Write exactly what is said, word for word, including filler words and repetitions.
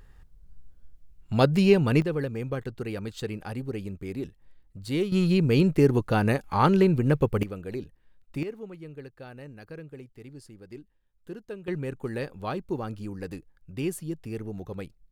மத்திய மனிதவள மேம்பாட்டுத்துறை அமைச்சரின் அறிவுரையின் பேரில், ஜேஈஈ மெயின் தேர்வுக்கான ஆன்லைன் விண்ணப்ப படிவங்களில், தேர்வு மையங்களுக்கான நகரங்களைத் தெரிவு செய்வதில் திருத்தங்கள் மேற்கொள்ள வாய்ப்பு வாங்கியுள்ளது தேசிய தேர்வு முகமை.